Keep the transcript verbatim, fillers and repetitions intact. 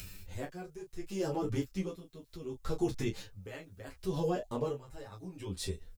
হ্যাকারদের থেকে আমার ব্যক্তিগত তথ্য রক্ষা করতে ব্যাঙ্ক ব্যর্থ হওয়ায় আমার মাথায় আগুন জ্বলছে।